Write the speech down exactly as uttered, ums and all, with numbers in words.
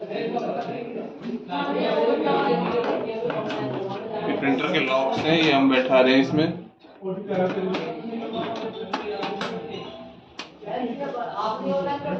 Printer के locks हैं, ये हम बैठा रहे हैं इसमें।